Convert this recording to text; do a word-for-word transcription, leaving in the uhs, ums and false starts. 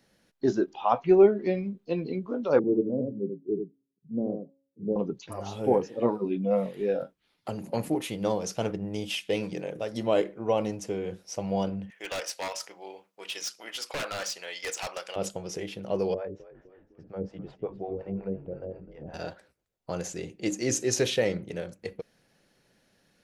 Is it popular in in England? I would imagine it, it's not one of the top No, sports. I don't really know. Yeah. un unfortunately not. It's kind of a niche thing, you know. Like you might run into someone who likes basketball, which is which is quite nice, you know. You get to have like a nice conversation. Otherwise, it's mostly just football in England, and then yeah, honestly, it's it's it's a shame, you know. If